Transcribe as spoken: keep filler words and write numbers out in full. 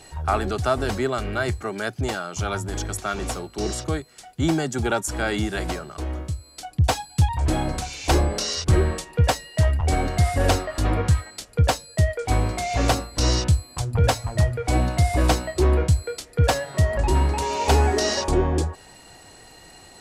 ali do tada je bila najprometnija železnička stanica u Turskoj, i međugradska i regionalna.